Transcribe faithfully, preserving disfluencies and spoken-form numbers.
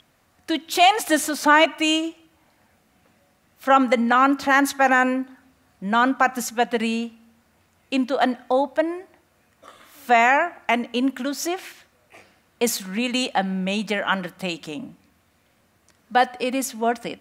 to change the society from the non-transparent, non-participatory into an open, fair, and inclusive is really a major undertaking. But it is worth it.